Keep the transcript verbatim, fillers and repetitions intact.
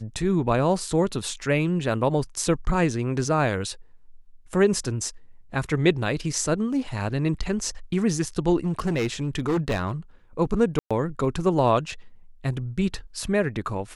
too, by all sorts of strange and almost surprising desires. For instance, after midnight he suddenly had an intense, irresistible inclination to go down, open the door, go to the lodge, and beat Smerdyakov.